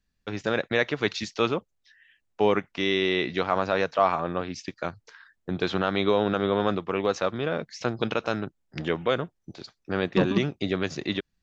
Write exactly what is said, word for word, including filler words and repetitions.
Logística, mira, mira que fue chistoso porque yo jamás había trabajado en logística. Entonces un amigo, un amigo me mandó por el WhatsApp, mira, que están contratando. Yo, bueno, entonces me metí al Ujú. link y yo pensé, y yo